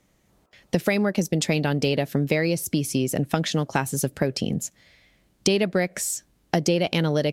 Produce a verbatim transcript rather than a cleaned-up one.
The framework has been trained on data from various species and functional classes of proteins. Databricks, a data analytics